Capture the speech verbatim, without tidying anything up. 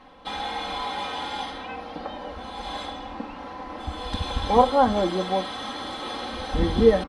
Орга, где вот? Где?